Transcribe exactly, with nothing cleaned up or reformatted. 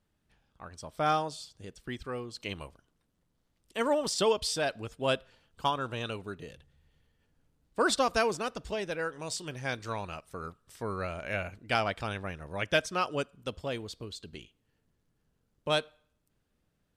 Arkansas fouls, they hit the free throws, game over. Everyone was so upset with what Connor Vanover did. First off, that was not the play that Eric Musselman had drawn up for, for uh, a guy like Connor Vanover. Like, that's not what the play was supposed to be. But